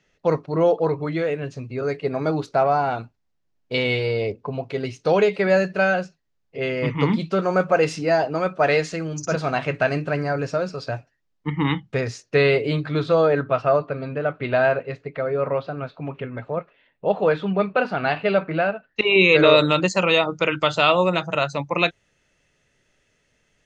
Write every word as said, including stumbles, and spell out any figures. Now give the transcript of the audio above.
por puro orgullo en el sentido de que no me gustaba eh, como que la historia que había detrás. eh, Ujú, Toquito no me parecía, no me parece un personaje tan entrañable, ¿sabes? O sea, ujú. este, incluso el pasado también de la Pilar, este cabello rosa, no es como que el mejor. Ojo, es un buen personaje la Pilar, Sí, lo, pero lo han desarrollado, pero el pasado, la razón por la